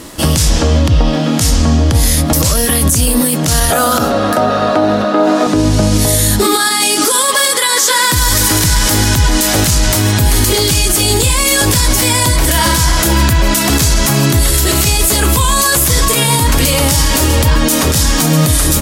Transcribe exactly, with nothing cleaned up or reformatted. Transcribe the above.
Твой родимый порог. Мои губы дрожат, леденеют от ветра. Ветер волосы треплет.